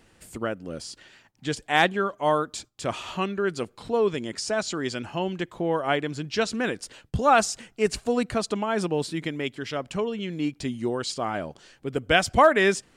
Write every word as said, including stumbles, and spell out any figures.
Threadless. Just add your art to hundreds of clothing, accessories, and home decor items in just minutes. Plus, it's fully customizable so you can make your shop totally unique to your style. But the best part is,